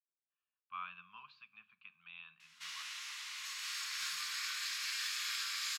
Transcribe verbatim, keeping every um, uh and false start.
by the most significant man in her life.